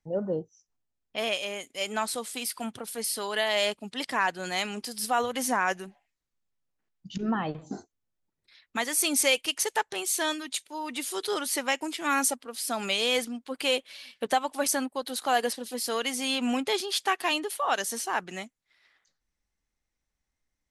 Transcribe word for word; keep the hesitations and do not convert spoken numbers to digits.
Meu Deus. É, é- é- nosso ofício como professora é complicado, né? Muito desvalorizado. Demais. Mas assim, o que que você tá pensando, tipo, de futuro? Você vai continuar nessa profissão mesmo? Porque eu tava conversando com outros colegas professores e muita gente tá caindo fora, você sabe, né?